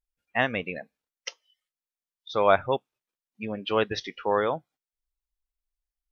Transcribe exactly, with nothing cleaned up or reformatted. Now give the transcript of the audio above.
animating them. So I hope you enjoyed this tutorial.